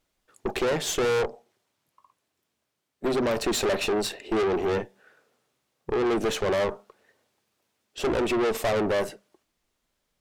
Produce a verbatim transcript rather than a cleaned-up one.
Okay, so these are my two selections, here and here. We'll leave this one out. Sometimes you will find that